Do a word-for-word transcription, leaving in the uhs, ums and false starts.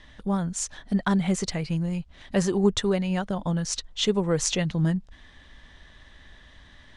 At once and unhesitatingly, as it would to any other honest, chivalrous gentleman.